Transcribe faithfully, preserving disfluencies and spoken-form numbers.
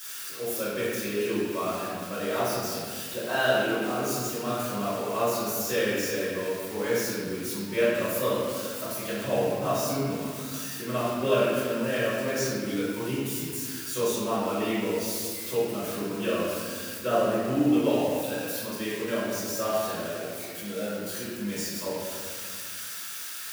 ofta är bättre i Europa än vad det är allsvenskan. Det är ju de allsvenska matcherna och allsvenska serieserier och S M-guld som bäddar för att vi kan ha de här summorna. Jag menar, att börja prenumerera på S M-guldet på riktigt, så som andra ligors toppnationer gör, där det borde vara som att vi är ekonomiskt starkare och även tryckmässigt har